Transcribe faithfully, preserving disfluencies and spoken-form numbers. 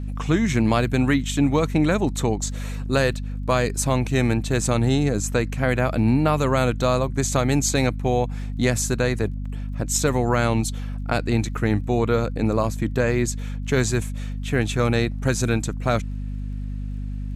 conclusion might have been reached in working-level talks led by Song Kim and Choi Sun-hee as they carried out another round of dialogue, this time in Singapore yesterday. They'd had several rounds at the inter-Korean border in the last few days. Joseph Chirichone, president of Plough